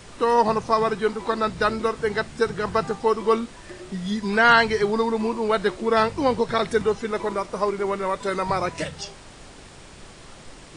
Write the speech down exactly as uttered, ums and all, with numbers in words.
to hono fawara jonde ko nan dandorde gatten gam batte fodugol naange e wulawulo mudum wadde courant dum ko kalten do filla ko dar to hawride wonde watta na mara kecc